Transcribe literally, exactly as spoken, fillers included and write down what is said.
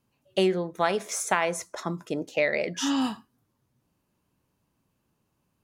a life-size pumpkin carriage.